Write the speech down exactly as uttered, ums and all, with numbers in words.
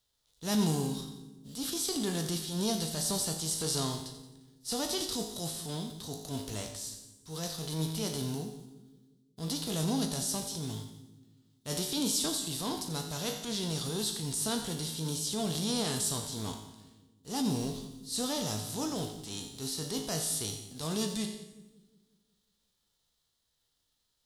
L'amour, difficile de le définir de façon satisfaisante. Serait-il trop profond, trop complexe, pour être limité à des mots? On dit que l'amour est un sentiment. La définition suivante m'apparaît plus généreuse qu'une simple définition liée à un sentiment. L'amour serait la volonté de se dépasser dans le but